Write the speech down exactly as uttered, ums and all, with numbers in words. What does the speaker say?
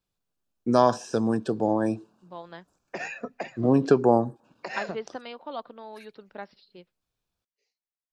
Nossa, muito bom, hein. Bom, né. Muito bom. Às vezes também eu coloco no YouTube pra assistir.